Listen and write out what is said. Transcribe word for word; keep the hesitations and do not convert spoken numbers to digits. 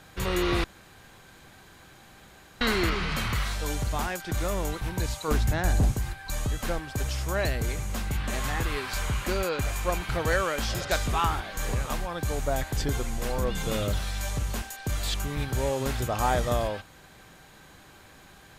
So five to go in this first half. Here comes the tray, and that is good from Carrera. She's got five. Yeah, I want to go back to the more of the screen roll into the high-low.